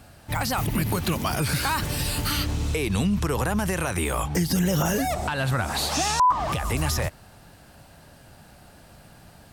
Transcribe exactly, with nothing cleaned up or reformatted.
Casa. Me encuentro mal. Ah. En un programa de radio. ¿Esto es legal? A las bravas. Cadena Ser.